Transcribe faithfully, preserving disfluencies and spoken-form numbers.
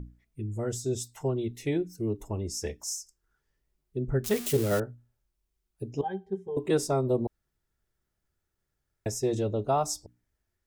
in verses twenty-two through twenty-six. In particular, I'd like to focus on the message of the gospel